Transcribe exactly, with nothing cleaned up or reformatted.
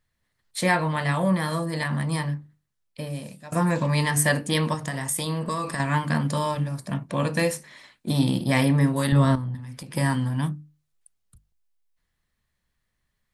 Llega como a la una, dos de la mañana. Eh, capaz me conviene hacer tiempo hasta las cinco que arrancan todos los transportes, y, y ahí me vuelvo a donde me estoy quedando, ¿no?